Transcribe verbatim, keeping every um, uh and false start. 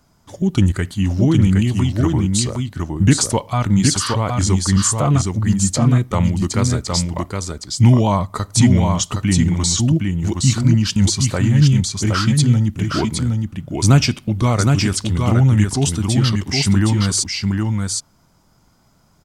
Хуты никакие войны не выигрываются. Бегство армии США из Афганистана убедительное тому доказательство. Ну а к активному наступлению ВСУ в их нынешнем состоянии решительно непригодны. Значит, удары турецкими дронами просто тешат ущемленное